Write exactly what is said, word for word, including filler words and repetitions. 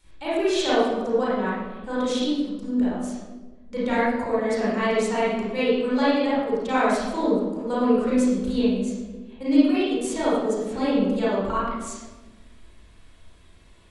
Every shelf of the whatnot held a sheaf of bluebells. The dark corners on either side of the grate were lighted up with jars full of glowing crimson peonies, and the grate itself was aflame with yellow poppies.